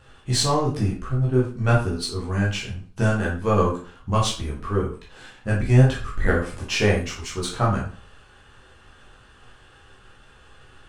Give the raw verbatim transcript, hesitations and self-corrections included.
He saw that the primitive methods of ranching then in vogue must be improved, and began to prepare for the change which was coming.